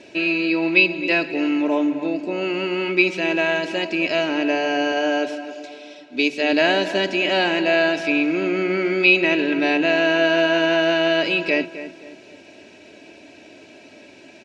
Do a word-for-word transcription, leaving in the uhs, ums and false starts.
يمدكم ربكم بثلاثة آلاف بثلاثة آلاف من الملائكة